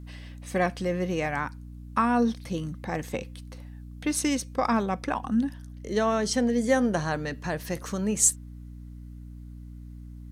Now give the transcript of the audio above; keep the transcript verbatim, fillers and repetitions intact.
för att leverera allting perfekt. Precis på alla plan. Jag känner igen det här med perfektionist.